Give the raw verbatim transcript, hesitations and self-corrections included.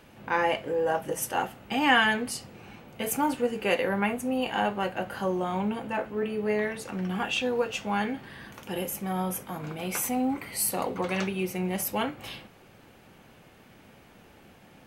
I love this stuff, and it smells really good. It reminds me of like a cologne that Rudy wears. I'm not sure which one, but it smells amazing. So we're going to be using this one.